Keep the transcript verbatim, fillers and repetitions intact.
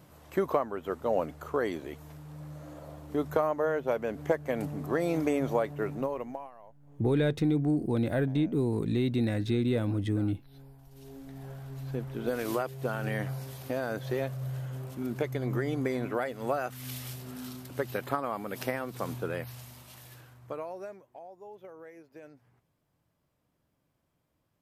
Cucumbers are going crazy. Cucumbers, I've been picking green beans like there's no tomorrow. Bola Tinubu woni ardiɗo leydi Nigeria mo joni. See if there's any left down here. Yeah, see it? I've been picking green beans right and left. I picked a ton of them. I'm going to can some today. But all them, all those are raised in